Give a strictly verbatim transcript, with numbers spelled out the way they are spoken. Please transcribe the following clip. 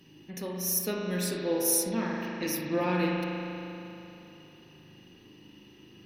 Until submersible snark is brought in.